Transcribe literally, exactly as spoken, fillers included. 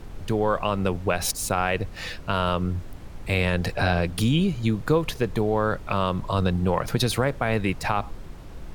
door on the west side. Um, and uh, Guy, you go to the door um, on the north, which is right by the top